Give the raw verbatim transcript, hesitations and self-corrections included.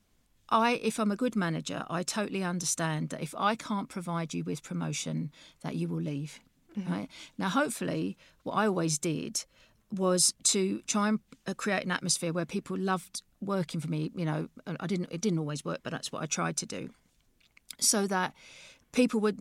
I, if I'm a good manager, I totally understand that if I can't provide you with promotion, that you will leave. Mm-hmm. Right? Now, hopefully, what I always did was to try and create an atmosphere where people loved working for me. You know, I didn't. It didn't always work, but that's what I tried to do, so that people would